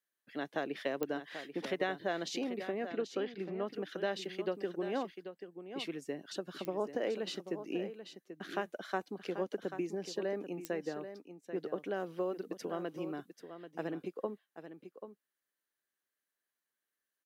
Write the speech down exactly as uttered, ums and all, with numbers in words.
מבחינת תהליכי עבודה. מבחינת האנשים, לפעמים אפילו צריך לבנות מחדש יחידות ארגוניות בשביל זה. עכשיו, החברות האלה שתדעי, אחת אחת מכירות את הביזנס שלהם inside out, יודעות לעבוד בצורה מדהימה, אבל הם פתאום